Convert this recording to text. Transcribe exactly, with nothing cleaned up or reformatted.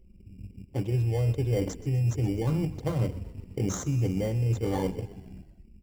I just wanted to experience it one time and see the madness around it.